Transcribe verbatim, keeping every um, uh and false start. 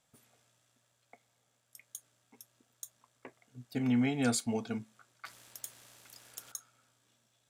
Тем не менее, смотрим.